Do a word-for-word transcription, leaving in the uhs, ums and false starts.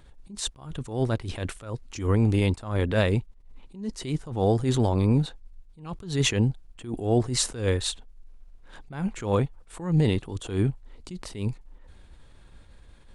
in spite of all that he had felt during the entire day, in the teeth of all his longings, in opposition to all his thirst. Mountjoy, for a minute or two, did think